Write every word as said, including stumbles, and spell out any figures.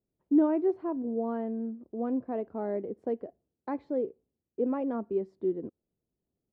No, I just have one one credit card. It's like actually it might not be a student.